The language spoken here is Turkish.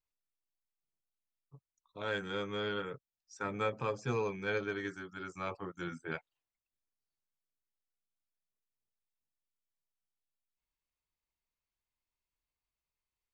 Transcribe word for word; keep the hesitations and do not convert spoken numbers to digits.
Aynen öyle. Senden tavsiye alalım. Nereleri gezebiliriz, ne yapabiliriz diye.